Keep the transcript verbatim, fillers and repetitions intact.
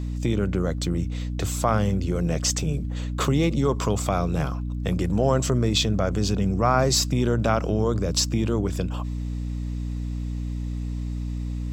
Theater Directory to find your next team. Create your profile now and get more information by visiting rise theater dot org. That's theater with an